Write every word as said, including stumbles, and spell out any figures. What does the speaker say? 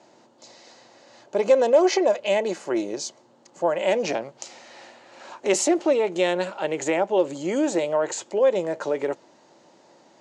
But again, the notion of antifreeze for an engine is simply, again, an example of using or exploiting a colligative